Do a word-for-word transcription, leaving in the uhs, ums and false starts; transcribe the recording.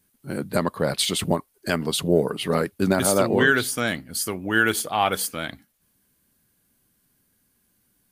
Uh, Democrats just want endless wars, right? Isn't that it's how that works? It's the weirdest thing. It's the weirdest, oddest thing.